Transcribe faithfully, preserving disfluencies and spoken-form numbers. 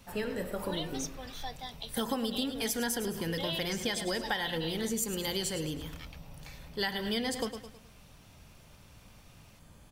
De Zoho Meeting. Zoho Meeting es una solución de conferencias web para reuniones y seminarios en línea. Las reuniones con